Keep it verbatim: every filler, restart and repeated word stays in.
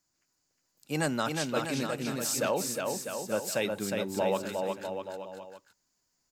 in a nutshell, like in, in, in itself, let's say doing a lower, lower, lower, lower, lower,